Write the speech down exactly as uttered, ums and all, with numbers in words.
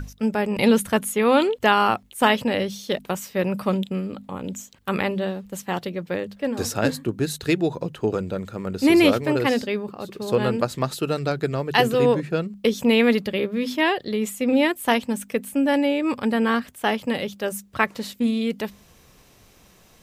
Und bei den Illustrationen, da zeichne ich was für den Kunden und am Ende das fertige Bild. Genau. Das heißt, du bist Drehbuchautorin, dann kann man das nee, so nee, sagen? Nee, ich bin keine Drehbuchautorin. Sondern was machst du dann da genau mit also, den Drehbüchern? Ich nehme die Drehbücher, lese sie mir, zeichne Skizzen daneben und danach zeichne ich das praktisch wie der